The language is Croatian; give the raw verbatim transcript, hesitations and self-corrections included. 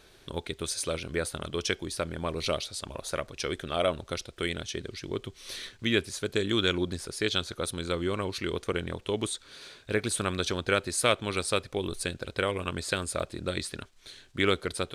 No, ok, to se slažem, ja sam na dočeku i sad mi je malo žao što sam malo srapao čovjeku, naravno, kao što to inače ide u životu. Vidjeti sve te ljude, ludnica. Sjećam se kad smo iz aviona ušli u otvoreni autobus, rekli su nam da ćemo trebati sat, možda sat i pol do centra. Trebalo nam je sedam sati, da, istina. Bilo je krcato.